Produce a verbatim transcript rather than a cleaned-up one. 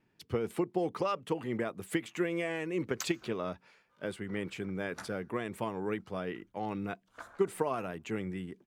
Perth Football Club, talking about the fixturing and in particular, as we mentioned, that uh, grand final replay on Good Friday during the